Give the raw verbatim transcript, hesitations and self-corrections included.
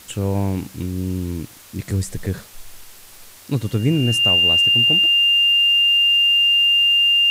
що м, якихось таких... Ну, тобто він не став власником компа.